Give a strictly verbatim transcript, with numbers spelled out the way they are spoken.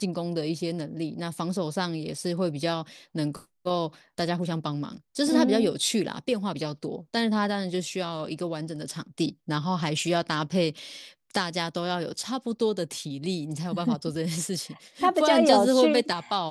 进攻的一些能力，那防守上也是会比较能够大家互相帮忙，就是它比较有趣啦、嗯、变化比较多，但是它当然就需要一个完整的场地，然后还需要搭配大家都要有差不多的体力，你才有办法做这件事情它比较有趣，不然就是会被打爆。